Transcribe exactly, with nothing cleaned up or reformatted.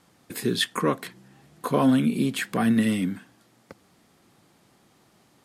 with his crook, calling each by name.